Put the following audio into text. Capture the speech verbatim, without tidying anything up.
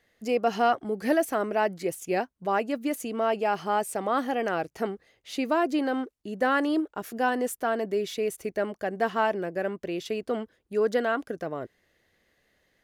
औरङ्गजेबः मुघलसाम्राज्यस्य वायव्यसीमायाः समाहरणार्थं शिवाजिनं इदानीं अऴ्घानिस्तानदेशे स्थितं कन्दहार् नगरं प्रेषयितुं योजनां कृतवान्।